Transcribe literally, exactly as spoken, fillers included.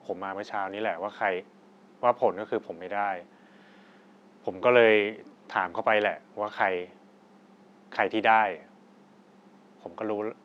ผมมาเมื่อเช้านี้แหละว่าใครว่าผลก็คือผมไม่ได้ผมก็เลยถามเข้าไปแหละว่าใครใครที่ได้ผมก็รู้